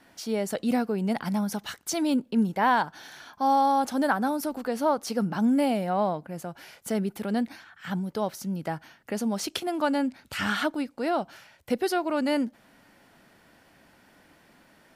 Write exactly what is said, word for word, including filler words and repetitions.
씨에서 일하고 있는 아나운서 박지민입니다. 어, 저는 아나운서국에서 지금 막내예요. 그래서 제 밑으로는 아무도 없습니다. 그래서 뭐 시키는 거는 다 하고 있고요. 대표적으로는